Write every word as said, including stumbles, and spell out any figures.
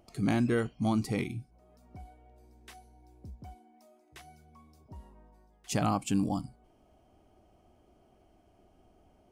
Commander Monte. Chat option one.